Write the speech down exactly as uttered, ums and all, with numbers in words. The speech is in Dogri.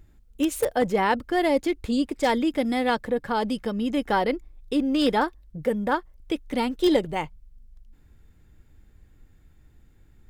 इस अजैबघरै च ठीक चाल्ली कन्नै रक्ख रखाऽ दी कमी दे कारण एह् न्हेरा, गंदा ते क्रैंह्की लगदा ऐ।